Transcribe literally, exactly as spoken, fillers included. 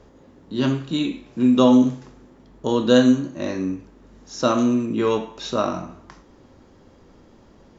Yaki Udon Oden and Samgyeopsal